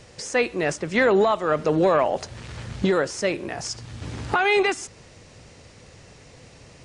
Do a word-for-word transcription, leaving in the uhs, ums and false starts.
Satanist, if you're a lover of the world, you're a Satanist. I mean, this